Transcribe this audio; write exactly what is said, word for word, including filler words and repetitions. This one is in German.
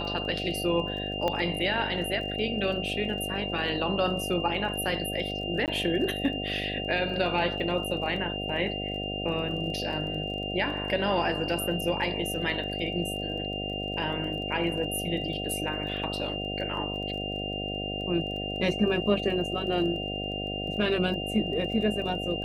tatsächlich so auch ein sehr, eine sehr prägende und schöne Zeit, weil London zur Weihnachtszeit ist echt sehr schön. ähm, da war ich genau zur Weihnachtszeit. Und ähm, ja, genau, also das sind so eigentlich so meine prägendsten ähm, Reiseziele, die ich bislang hatte. Genau. Cool. Ja, ich kann mir vorstellen, dass London, ich meine, man zieht, zieht das immer so